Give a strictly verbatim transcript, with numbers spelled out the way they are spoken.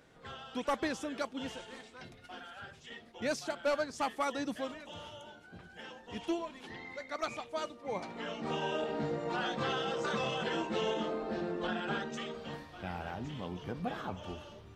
Tu tá pensando que a polícia é besta, né? E esse chapéu velho safado aí do Flamengo? E tu, Lourinho? Tu é cabra safado, porra? Caralho, o maluco é brabo.